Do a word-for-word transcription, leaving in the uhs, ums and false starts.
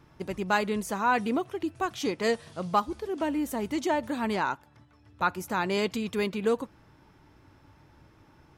ජනාධිපති බයිඩන් සහ ඩෙමොක්‍රටික් පක්ෂයට බහුතර බලය සහිත ජයග්‍රහණයක්. පාකිස්තානයේ ටී ට්වෙන්ටි ලෝක